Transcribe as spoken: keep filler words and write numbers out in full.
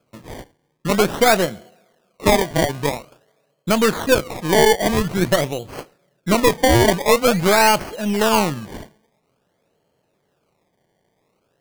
Number seven, credit card debt. Number six, low energy levels. Number five, overdrafts and loans.